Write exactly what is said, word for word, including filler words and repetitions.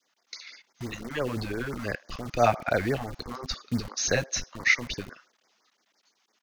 Il est numéro deux, mais prend part à huit rencontres, dont sept en championnat.